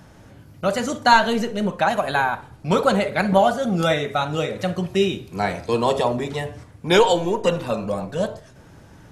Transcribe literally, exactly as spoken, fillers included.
Nó sẽ giúp ta gây dựng nên một cái gọi là mối quan hệ gắn bó giữa người và người ở trong công ty. Này, tôi nói cho ông biết nhé, nếu ông muốn tinh thần đoàn kết